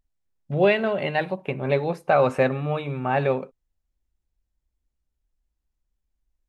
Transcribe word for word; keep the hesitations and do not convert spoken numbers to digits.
bueno en algo que no le gusta o ser muy malo.